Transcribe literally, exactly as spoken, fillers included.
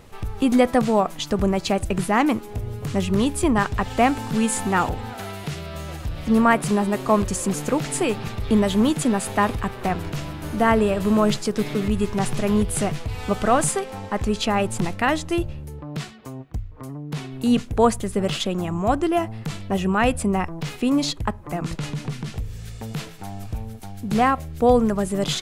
И для того, чтобы начать экзамен, нажмите на Attempt Quiz Now. Внимательно ознакомьтесь с инструкцией и нажмите на Start Attempt. Далее вы можете тут увидеть на странице вопросы, отвечаете на каждый и после завершения модуля нажимаете на Finish Attempt. Для полного завершения